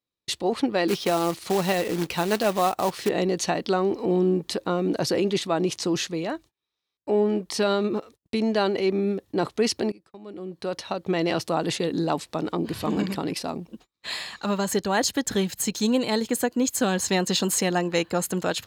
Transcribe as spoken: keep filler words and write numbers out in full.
gesprochen, weil ich ja vorher in Kanada war, auch für eine Zeit lang. Und ähm, also Englisch war nicht so schwer. Und ähm, bin dann eben nach Brisbane gekommen und dort hat meine australische Laufbahn angefangen, kann ich sagen. Aber was Ihr Deutsch betrifft, Sie klingen ehrlich gesagt nicht so, als wären Sie schon sehr lang weg aus dem Deutsch